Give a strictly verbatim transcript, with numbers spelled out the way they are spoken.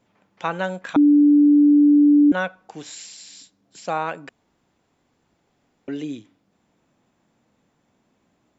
Panangkakusagali